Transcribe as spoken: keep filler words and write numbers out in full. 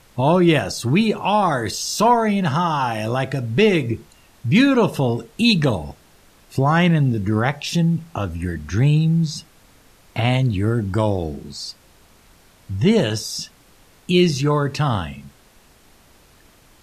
Oh yes, we are soaring high like a big, beautiful eagle, flying in the direction of your dreams and your goals. This is your time.